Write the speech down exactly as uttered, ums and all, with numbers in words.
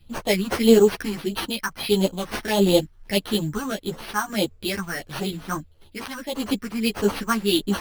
представителей русскоязычной общины в Австралии, каким было их самое первое жилье. Если вы хотите поделиться своей историей,